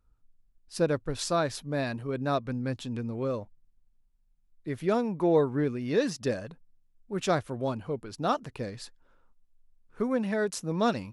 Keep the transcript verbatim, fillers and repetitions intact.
said a precise man who had not been mentioned in the will. "If young Gore really is dead, which I for one hope is not the case, who inherits the money,